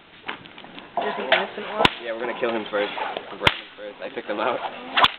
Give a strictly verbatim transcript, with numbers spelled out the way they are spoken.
Is he innocent one? Yeah, we're gonna kill him first. We're him first. I picked him out.